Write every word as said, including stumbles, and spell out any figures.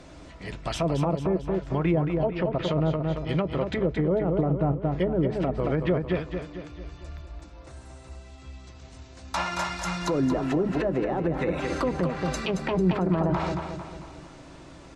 El pasado martes morían ocho personas en otro tiroteo en Atlanta, en el estado de Georgia. Con la fuerza de A B C. COPE. Estar informado.